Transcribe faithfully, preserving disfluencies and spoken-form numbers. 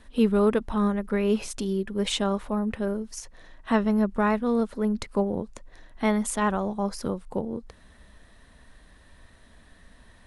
He rode upon a grey steed with shell-formed hooves, having a bridle of linked gold, and a saddle also of gold.